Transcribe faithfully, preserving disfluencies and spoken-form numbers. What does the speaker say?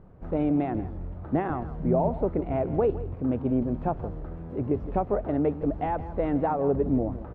Same manner. Now, we also can add weight to make it even tougher. It gets tougher and it makes the ab stands out a little bit more.